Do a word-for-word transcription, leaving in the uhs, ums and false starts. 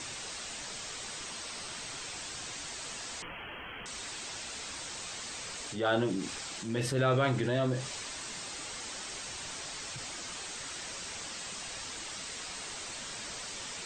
Yani mesela ben Güney Amerika...